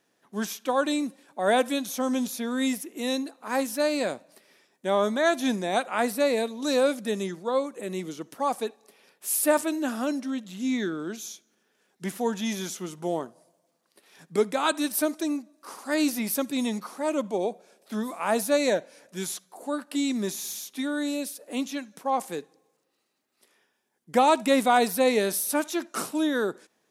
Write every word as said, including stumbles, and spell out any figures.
We're starting our Advent sermon series in Isaiah. Now imagine that. Isaiah lived and he wrote and he was a prophet seven hundred years before Jesus was born. But God did something crazy, something incredible through Isaiah, this quirky, mysterious, ancient prophet. God gave Isaiah such a clear